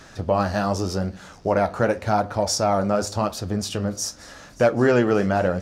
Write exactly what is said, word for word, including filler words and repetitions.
to buy houses and what our credit card costs are and those types of instruments that really, really matter.